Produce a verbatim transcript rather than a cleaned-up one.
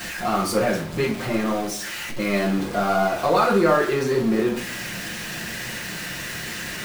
Um, so it has big panels, and uh, a lot of the art is admitted